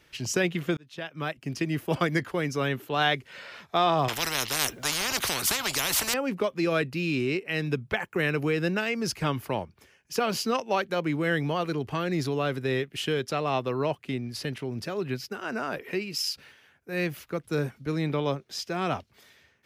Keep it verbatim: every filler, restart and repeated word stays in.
Thank you for the chat, mate. Continue flying the Queensland flag. Oh, what about that? The unicorns. There we go. So now we've got the idea and the background of where the name has come from. So it's not like they'll be wearing My Little Ponies all over their shirts, a la The Rock in Central Intelligence. No, no. He's they've got the billion dollar startup.